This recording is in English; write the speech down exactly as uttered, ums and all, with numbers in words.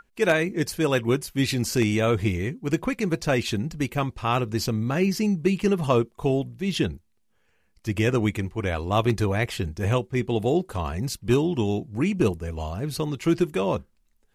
G'day, it's Phil Edwards, Vision C E O here, with a quick invitation to become part of this amazing beacon of hope called Vision. Together we can put our love into action to help people of all kinds build or rebuild their lives on the truth of God.